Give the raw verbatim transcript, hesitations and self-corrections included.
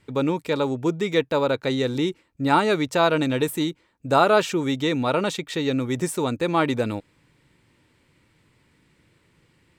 ಸಾಹೇಬನು ಕೆಲವು ಬುದ್ಧಿಗೆಟ್ಟವರ ಕೈಯಲ್ಲಿ ನ್ಯಾಯವಿಚಾರಣೆ ನಡೆಸಿ ದಾರಾಷೂವಿಗೆ ಮರಣಶಿಕ್ಷೆಯನ್ನು ವಿಧಿಸುವಂತೆ ಮಾಡಿದನು.